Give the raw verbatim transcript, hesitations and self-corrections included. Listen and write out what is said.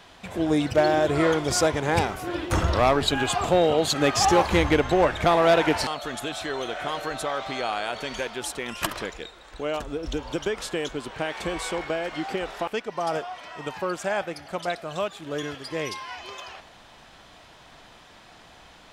Equally bad here in the second half. Robertson just pulls, and they still can't get a board. Colorado gets a conference this year with a conference R P I. I think that just stamps your ticket. Well, the, the, the big stamp is a Pac ten so bad you can't find. Think about it. In the first half, they can come back to hunt you later in the game.